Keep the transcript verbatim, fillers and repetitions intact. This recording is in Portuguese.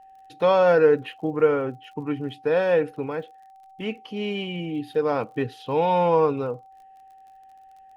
história, descubra, descubra os mistérios e tudo mais. Pique, sei lá, Persona,